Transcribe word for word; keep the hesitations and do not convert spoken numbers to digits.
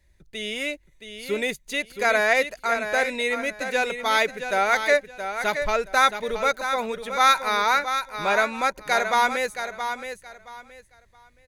सुनिश्चित करैत अंतर्निर्मित जल पाइप तक सफलतापूर्वक पहुँचबा आ मरम्मत करबामे